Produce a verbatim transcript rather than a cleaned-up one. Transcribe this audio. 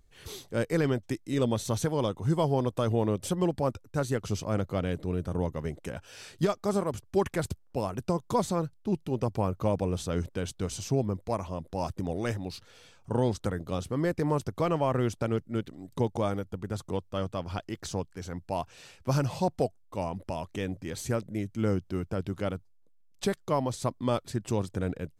elementti ilmassa. Se voi olla joko hyvä, huono tai huono. Se me lupaan, että tässä jaksossa ainakaan ei tule niitä ruokavinkkejä. Ja Kasaropsit podcast paadetaan kasan tuttuun tapaan kaupallisessa yhteistyössä Suomen parhaan paahtimon Lehmus Roasterin kanssa. Mä mietin, mä oon sitä kanavaa ryystänyt nyt koko ajan, että pitäisikö ottaa jotain vähän eksoottisempaa, vähän hapokkaampaa kenties. Sieltä niitä löytyy, täytyy käydä tsekkaamassa. Mä sit suosittelen, että